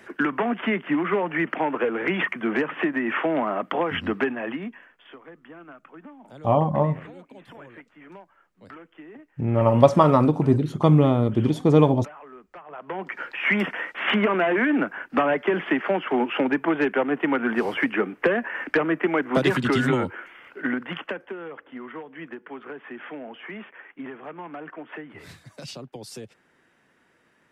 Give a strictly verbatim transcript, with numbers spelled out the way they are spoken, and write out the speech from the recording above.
Le banquier qui aujourd'hui prendrait le risque de verser des fonds à un proche de Ben Ali serait bien imprudent. Alors, اه اه les fonds, ils sont effectivement ouais. bloqués انا لما بسمع ان عندكم بيدرسوا كام بيدرسوا كذا لغه بس par, le, par la banque suisse. S'il y en a une dans laquelle ces fonds sont, sont déposés, permettez-moi de le dire, ensuite je me tais, permettez-moi de vous Pas dire que le, le dictateur qui aujourd'hui déposerait ses fonds en Suisse, il est vraiment mal conseillé. Charles Poncet.